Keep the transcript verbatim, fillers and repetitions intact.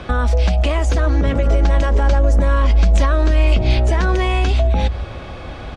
off. Guess I'm everything that I thought I was not. Tell me, tell me.